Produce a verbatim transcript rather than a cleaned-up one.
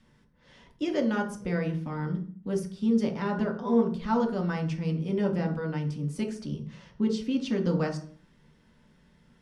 Even Knott's Berry Farm was keen to add their own Calico mine train in November nineteen sixty, which featured the West